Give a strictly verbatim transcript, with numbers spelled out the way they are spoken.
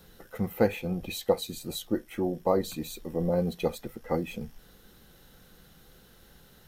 The Confession discusses the scriptural basis of a man's justification.